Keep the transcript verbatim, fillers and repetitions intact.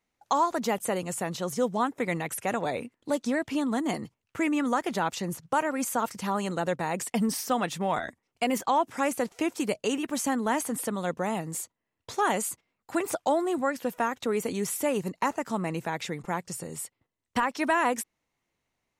All the jet-setting essentials you'll want for your next getaway, like European linen, premium luggage options, buttery soft Italian leather bags, and so much more. And is all priced at fifty to eighty percent less than similar brands. Plus, Quince only works with factories that use safe and ethical manufacturing practices. Pack your bags